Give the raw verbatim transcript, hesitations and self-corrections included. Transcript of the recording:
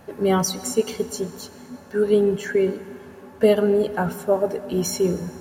mais un succès critique, Burning Tree, permit à Ford et C E O.